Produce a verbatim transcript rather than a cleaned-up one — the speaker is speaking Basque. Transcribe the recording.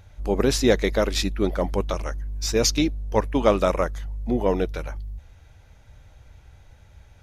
Pobreziak ekarri zituen kanpotarrak, zehazki portugaldarrak, muga honetara.